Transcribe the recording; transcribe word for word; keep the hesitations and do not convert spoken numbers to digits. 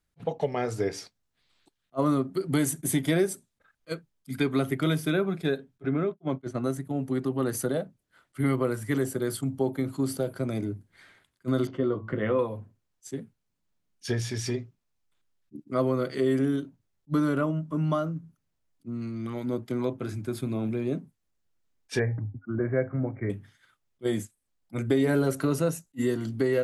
Un poco más de eso. Ah, bueno, pu- pues si quieres, eh, te platico la historia porque primero, como empezando así como un poquito por la historia, pues me parece que la historia es un poco injusta con el, con el que lo creó, ¿sí? Sí, sí, sí. Ah, bueno, él, bueno, era un, un man, mm, no, no tengo presente su nombre bien. Sí. Él decía como que, pues, él veía las cosas y él veía